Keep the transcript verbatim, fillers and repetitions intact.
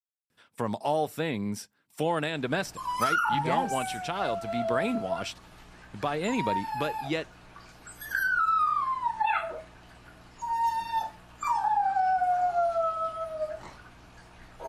from all things foreign and domestic, right? You yes. don't want your child to be brainwashed by anybody, but yet